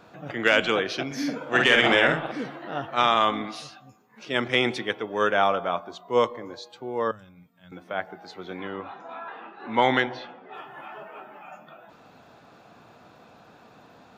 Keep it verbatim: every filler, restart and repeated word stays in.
Congratulations. We're getting there. Um, campaign to get the word out about this book and this tour and, and the fact that this was a new moment